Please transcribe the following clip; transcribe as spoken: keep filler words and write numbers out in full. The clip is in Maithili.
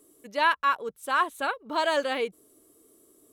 ऊर्जा आ उत्साह सँ भरल रहैत छी।